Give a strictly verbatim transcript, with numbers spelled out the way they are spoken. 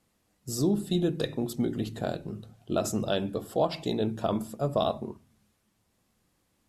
So viele Deckungsmöglichkeiten lassen einen bevorstehenden Kampf erwarten.